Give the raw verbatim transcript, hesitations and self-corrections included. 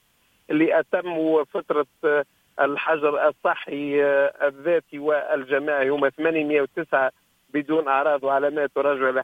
اللي أتموا فترة الحجر الصحي الذاتي والجماعي هما ثمانمائة وتسعة بدون أعراض وعلامات وراجعوا إلى